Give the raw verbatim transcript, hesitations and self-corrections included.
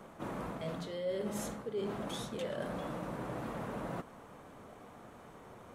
and just put it here.